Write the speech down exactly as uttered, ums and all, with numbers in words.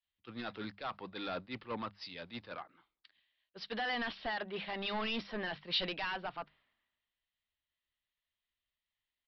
sottolineato il capo della diplomazia di Teheran. L'ospedale Nasser di Khan Yunis, nella striscia di Gaza, ha fatto